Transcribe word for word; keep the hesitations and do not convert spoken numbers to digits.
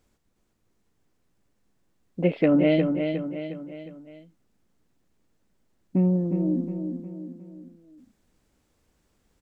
ですよね。うん。